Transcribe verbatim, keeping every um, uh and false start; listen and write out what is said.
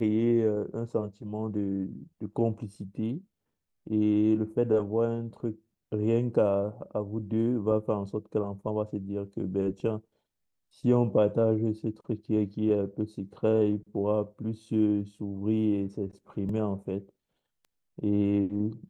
créer euh, un sentiment de, de complicité. Et le fait d'avoir un truc rien qu'à à vous deux va faire en sorte que l'enfant va se dire que, ben, tiens, si on partage ce truc qui est, qui est un peu secret, il pourra plus euh, s'ouvrir et s'exprimer, en fait. Et